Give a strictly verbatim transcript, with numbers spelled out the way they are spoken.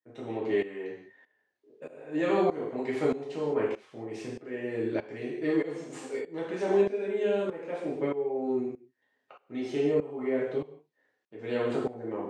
Esto como que, eh, ya no me acuerdo, como que fue mucho Minecraft, como que siempre la experiencia, eh, fu- fue una experiencia muy entretenida. Minecraft fue un juego, un, un ingenio, lo jugué harto, me refería mucho como que me